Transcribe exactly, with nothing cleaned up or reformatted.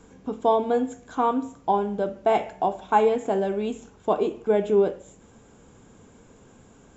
performance comes on the back of higher salaries for it graduates